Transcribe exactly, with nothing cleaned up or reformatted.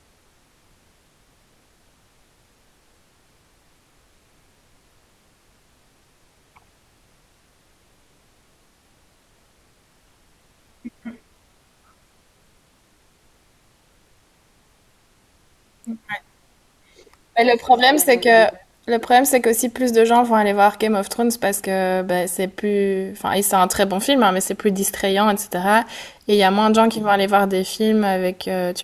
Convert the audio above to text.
Mais le problème, c'est que le problème, c'est qu'aussi plus de gens vont aller voir Game of Thrones parce que ben, c'est plus, enfin, et c'est un très bon film, hein, mais c'est plus distrayant, et cetera. Et il y a moins de gens qui vont aller voir des films avec, euh,